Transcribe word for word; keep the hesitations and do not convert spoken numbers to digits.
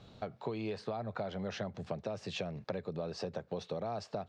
koji je stvarno, kažem, još jedan put fantastičan, preko dvadeset posto rasta.